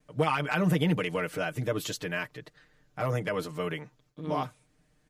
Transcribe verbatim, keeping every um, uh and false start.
Well, I, I don't think anybody voted for that. I think that was just enacted. I don't think that was a voting mm. law.